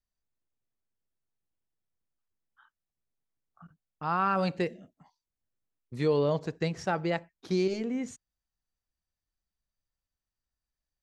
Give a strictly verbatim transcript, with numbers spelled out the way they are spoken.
Ah, eu ente- violão, você tem que saber aqueles.